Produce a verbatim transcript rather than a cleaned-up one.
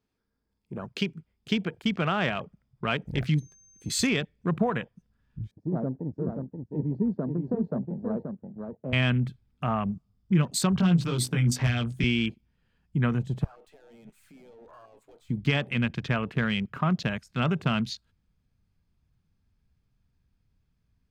You know, keep keep it keep an eye out, right? If you if you see it, report it. Right. Something, say something. If you see something, say something, right? Something, right? And um, you know, sometimes those things have the, you know, the totalitarian feel of what you get in a totalitarian context, and other times